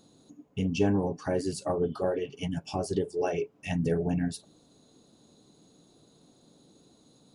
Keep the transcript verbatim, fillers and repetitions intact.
In general, prizes are regarded in a positive light, and their winners